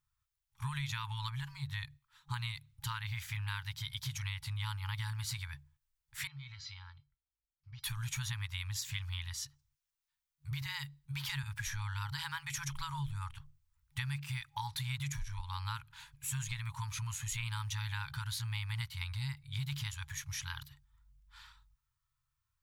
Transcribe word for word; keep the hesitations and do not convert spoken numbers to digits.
Rol icabı olabilir miydi? Hani tarihi filmlerdeki iki Cüneyt'in yan yana gelmesi gibi. Film hilesi yani. Bir türlü çözemediğimiz film hilesi. Bir de bir kere öpüşüyorlardı, hemen bir çocukları oluyordu. Demek ki altı yedi çocuğu olanlar söz gelimi komşumuz Hüseyin amcayla karısı Meymenet yenge yedi kez öpüşmüşlerdi.